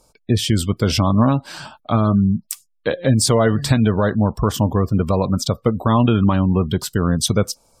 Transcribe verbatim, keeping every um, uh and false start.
issues with the genre. Um, and so I tend to write more personal growth and development stuff, but grounded in my own lived experience. So that's